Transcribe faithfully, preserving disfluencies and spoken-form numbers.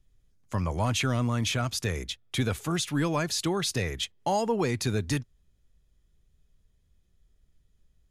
From the launch your online shop stage, to the first real-life store stage, all the way to the did